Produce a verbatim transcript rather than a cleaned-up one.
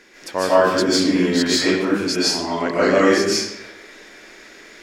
It's hard, it's hard for this new year, savor this long, like, like it's,